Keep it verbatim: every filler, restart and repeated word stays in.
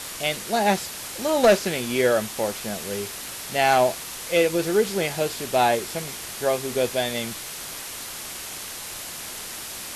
and last a little less than a year, unfortunately. Now, it was originally hosted by some girl who goes by the name